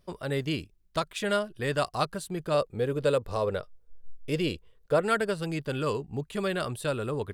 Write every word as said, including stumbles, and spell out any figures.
అనేది తక్షణ లేదా ఆకస్మిక మెరుగుదల భావన, ఇది కర్ణాటక సంగీతంలో ముఖ్యమైన అంశాలలో ఒకటి.